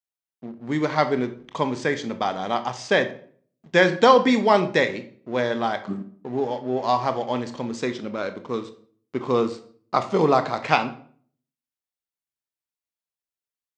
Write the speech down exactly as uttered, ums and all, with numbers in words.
we were having a conversation about that, and I, I said, there's there'll be one day where like we'll, we'll I'll have an honest conversation about it because because I feel like I can.